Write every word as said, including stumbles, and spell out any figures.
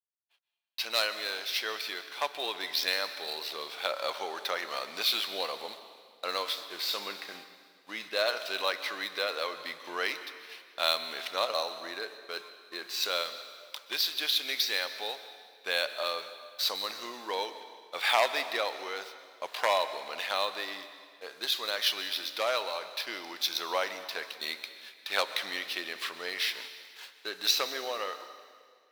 Tonight I'm going to share with you a couple of examples of, of what we're talking about, and this is one of them. I don't know if, if someone can read that. If they'd like to read that, that would be great. Um, if not, I'll read it. But it's uh, this is just an example that of someone who wrote of how they dealt with a problem and how they. Uh, this one actually uses dialogue too, which is a writing technique to help communicate information. Does somebody want to